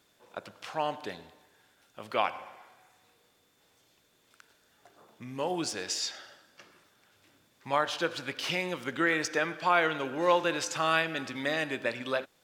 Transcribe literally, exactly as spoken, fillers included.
at the prompting of God. Moses marched up to the king of the greatest empire in the world at his time and demanded that he let